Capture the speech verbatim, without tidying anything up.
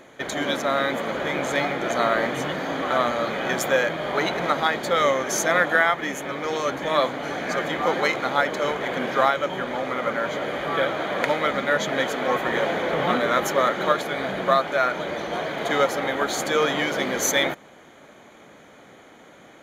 Two designs, the Ping Zing designs, um, is that weight in the high toe, the center of gravity is in the middle of the club, so if you put weight in the high toe, it can drive up your moment of inertia. Okay. The moment of inertia makes it more forgiving. Mm-hmm. I mean, that's why Karsten brought that to us. I mean, we're still using the same